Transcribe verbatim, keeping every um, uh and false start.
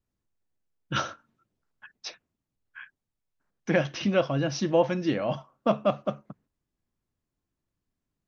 对啊，听着好像细胞分解哦。